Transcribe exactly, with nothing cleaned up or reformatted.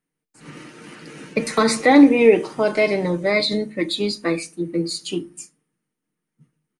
It was then re-recorded in a version produced by Stephen Street.